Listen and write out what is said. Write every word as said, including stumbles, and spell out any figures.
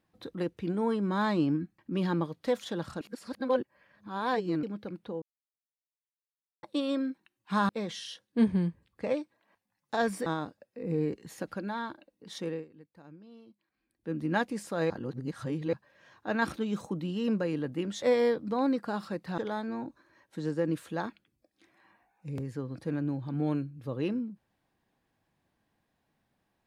לפינוי מים מהמרתף של החלוץ, העין, שים אותם טוב. עם האש, אוקיי? אז הסכנה שלטעמי במדינת ישראל, לא תגיחי, אנחנו ייחודיים בילדים, בואו ניקח את שלנו, וזה נפלא, זה נותן לנו המון דברים,